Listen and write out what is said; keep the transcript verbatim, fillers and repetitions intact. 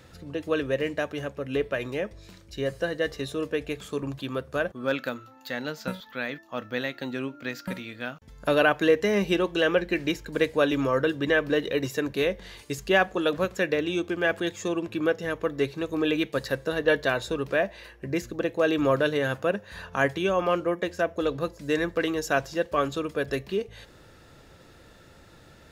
Skip break वाली variant आप यहाँ पर ले पाएंगे छिहत्तर हजार छह सौ रुपए के शोरूम कीमत पर। वेलकम, चैनल सब्सक्राइब और बेल आइकन जरूर प्रेस करिएगा। अगर आप लेते हैं हीरो ग्लैमर की डिस्क ब्रेक वाली मॉडल बिना ब्लेज एडिशन के, इसके आपको लगभग से दिल्ली यूपी में आपको एक शोरूम कीमत यहाँ पर देखने को मिलेगी पचहत्तर हजार चार सौ रुपए। डिस्क ब्रेक वाली मॉडल है। यहाँ पर आरटीओ अमाउंट रोड टैक्स आपको लगभग देने पड़ेंगे सात हजार पाँच सौ रुपए तक की।